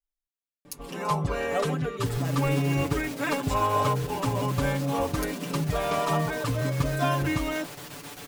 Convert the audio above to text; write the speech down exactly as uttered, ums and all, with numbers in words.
I want to lift my when you bring them up, oh, then go bring you down. Tell me when